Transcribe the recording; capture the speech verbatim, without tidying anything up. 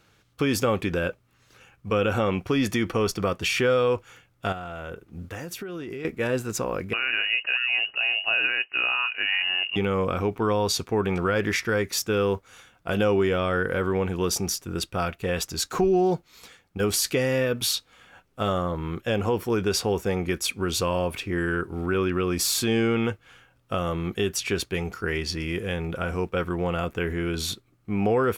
please don't do that. But um, please do post about the show. Uh, that's really it, guys. That's all I got. You know, I hope we're all supporting the writer strike still. I know we are. Everyone who listens to this podcast is cool. No scabs. Um, and hopefully this whole thing gets resolved here really, really soon. Um, it's just been crazy. And I hope everyone out there who is more